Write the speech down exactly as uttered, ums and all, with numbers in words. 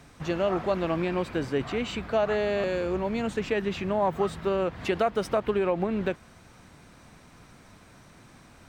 Generalul Coandă în o mie nouă sute zece și care în o mie nouă sute șaizeci și nouă a fost cedată statului român de